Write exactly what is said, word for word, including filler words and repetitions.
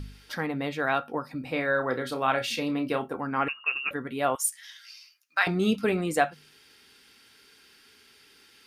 trying to measure up or compare, where there's a lot of shame and guilt that we're not everybody else. By me putting these up